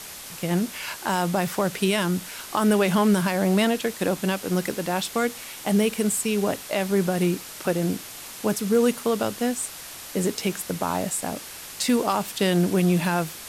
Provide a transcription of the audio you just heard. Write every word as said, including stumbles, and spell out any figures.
again, uh, by four p.m. On the way home, the hiring manager could open up and look at the dashboard, and they can see what everybody put in. What's really cool about this is it takes the bias out. Too often when you have